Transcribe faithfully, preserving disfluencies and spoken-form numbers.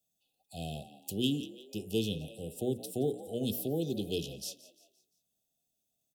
Uh, three division, or four, four, only four of the divisions